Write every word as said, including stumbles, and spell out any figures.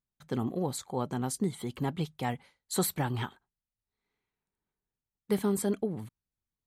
om åskådarnas nyfikna blickar så sprang han. Det fanns en ov